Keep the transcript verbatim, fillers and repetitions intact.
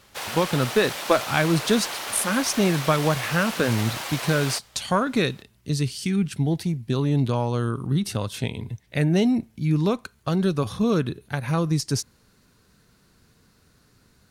book in a bit, but I was just fascinated by what happened because Target is a huge multi-billion dollar retail chain. And then you look under the hood at how these dis-